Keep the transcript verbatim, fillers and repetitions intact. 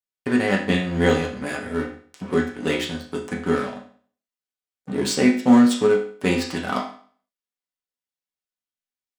if it had been merely a matter of word relations with the girl, your safe Florence would have faced it out.